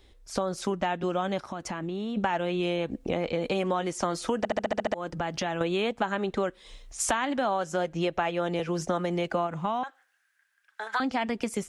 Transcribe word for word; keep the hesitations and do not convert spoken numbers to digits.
سانسور در دوران خاتمی برای اعمال سانسور و جراید و همینطور سلب آزادی بیان روزنامه نگارها عنوان کرده که سیستم